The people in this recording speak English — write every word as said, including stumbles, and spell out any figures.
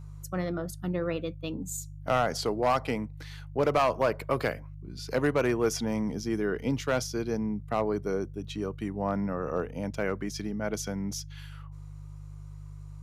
It's one of the most underrated things. All right. So walking, what about like, okay, everybody listening is either interested in probably the, the G L P one or, or anti-obesity medicines.